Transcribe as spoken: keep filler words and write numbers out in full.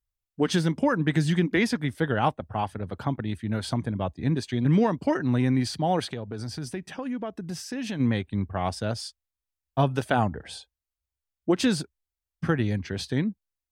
which is important because you can basically figure out the profit of a company if you know something about the industry. And then more importantly, in these smaller scale businesses, they tell you about the decision-making process of the founders, which is pretty interesting.